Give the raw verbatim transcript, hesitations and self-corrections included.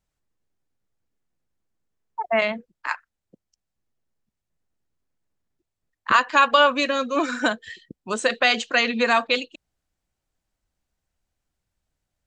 É, acaba virando. Você pede para ele virar o que ele